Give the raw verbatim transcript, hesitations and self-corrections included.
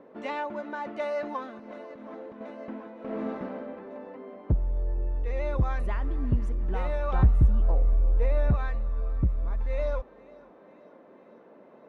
Down with my day one. Day one. Zambi Music Blog. Day one.